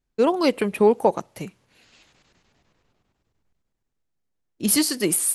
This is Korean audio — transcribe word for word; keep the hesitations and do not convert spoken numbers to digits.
그런 게 좀 좋을 것 같아. 있을 수도 있어.